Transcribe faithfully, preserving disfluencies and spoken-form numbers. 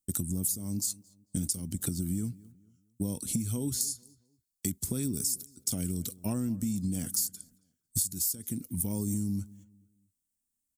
of love songs, and it's all because of you. Well, he hosts a playlist titled R and B Next. This is the second volume